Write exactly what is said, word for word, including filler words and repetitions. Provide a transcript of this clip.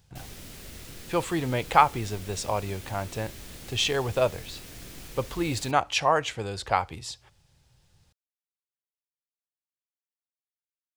Feel free to make copies of this audio content to share with others, but please do not charge for those copies